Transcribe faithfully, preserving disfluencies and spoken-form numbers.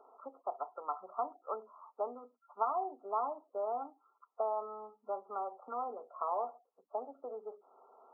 Trickset, was du machen kannst. Und wenn du zwei gleiche, ähm, sag ich mal, Knäule kaufst, könntest du dieses